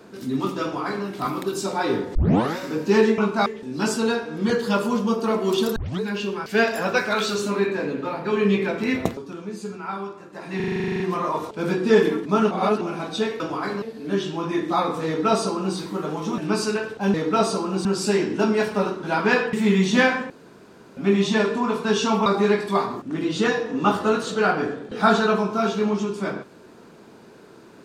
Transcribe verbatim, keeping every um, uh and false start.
لمده معينه نتاع مده سبع ايام. بالتالي نتاع المساله ما تخافوش ما تضربوش، هذا نعيشوا معاه. فهذاك علاش اصريت انا البارح قولي نيجاتيف، قلت لهم لازم نعاود التحليل مره اخرى. فبالتالي ما نتعرض من حد شيء معين نجم هذه تعرض في بلاصه والناس كلها موجوده. المساله ان بلاصه والناس السيد لم يختلط بالعباد، فيه رجال ملي جا طول خدا الشومبر ديريكت وحده، ملي جا ما اختلطش بالعباد. الحاجه الافونتاج اللي موجود فيها